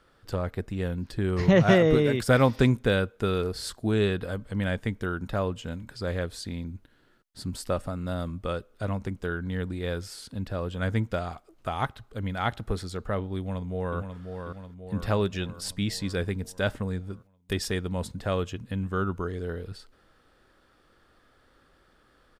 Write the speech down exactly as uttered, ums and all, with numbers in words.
talk at the end too, because I, I don't think that the squid. I, I mean, I think they're intelligent because I have seen some stuff on them, but I don't think they're nearly as intelligent. I think the the oct. I mean, octopuses are probably one of the more, one of the more, one of the more intelligent more, species. More, I think it's more, definitely the they say the most intelligent invertebrate there is.